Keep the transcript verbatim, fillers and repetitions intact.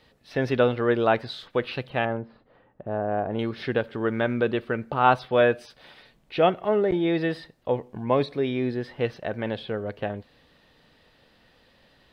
since he doesn't really like to switch accounts, uh, and he should have to remember different passwords, John only uses, or mostly uses, his administrator account.